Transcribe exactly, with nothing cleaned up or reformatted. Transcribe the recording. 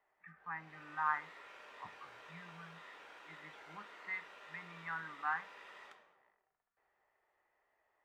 to find the life of a human is it would save many young lives.